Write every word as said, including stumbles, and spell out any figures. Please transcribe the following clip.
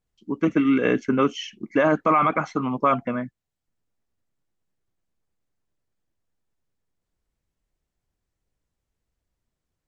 وتقفل السندوتش وتلاقيها طالعه معاك احسن من المطاعم كمان.